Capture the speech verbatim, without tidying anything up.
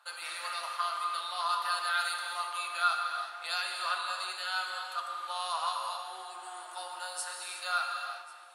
والأرحام إن الله كان عليكم رقيبا يا أيها الذين آمنوا اتقوا الله